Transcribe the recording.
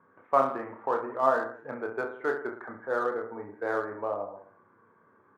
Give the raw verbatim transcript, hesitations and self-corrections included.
funding for the arts in the district is comparatively very low.